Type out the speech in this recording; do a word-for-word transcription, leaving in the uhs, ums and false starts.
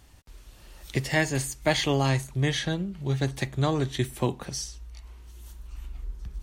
It has a specialized mission with a technology focus.